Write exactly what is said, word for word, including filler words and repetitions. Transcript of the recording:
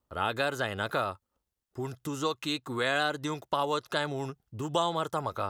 रागार जायनाका, पूण तुजो केक वेळार दिवंक पावत काय म्हूण दुबाव मारता म्हाका.